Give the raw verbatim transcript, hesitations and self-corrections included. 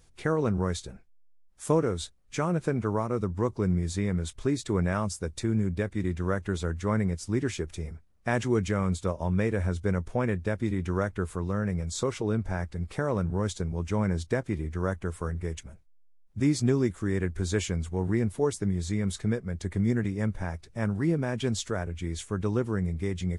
Carolyn Royston. Photos, Jonathan Dorado. The Brooklyn Museum is pleased to announce that two new deputy directors are joining its leadership team. Adjoa Jones de Almeida has been appointed Deputy Director for Learning and Social Impact, and Carolyn Royston will join as Deputy Director for Engagement. These newly created positions will reinforce the museum's commitment to community impact and reimagine strategies for delivering engaging